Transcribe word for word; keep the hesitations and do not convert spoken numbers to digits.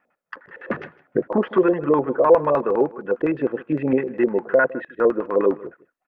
We koesteren, geloof ik, allemaal de hoop dat deze verkiezingen democratisch zouden verlopen.